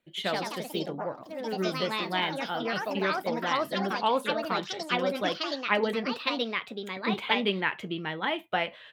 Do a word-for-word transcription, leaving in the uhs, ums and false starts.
chose to see the world through this lens of a fearful lens, and was also conscious, you I know, it's wasn't like, intending that I to be wasn't my life. intending that to be my life, but intending that to be my life, but